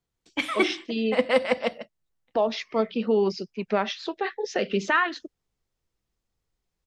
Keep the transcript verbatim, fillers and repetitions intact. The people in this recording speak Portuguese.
Oxi, post-punk russo, tipo, eu acho super conceito. Isso, ah, eu escuto